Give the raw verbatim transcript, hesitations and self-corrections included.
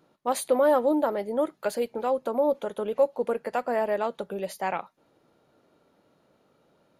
Vastu maja vundamendi nurka sõitnud auto mootor tuli kokkupõrke tagajärjel auto küljest ära.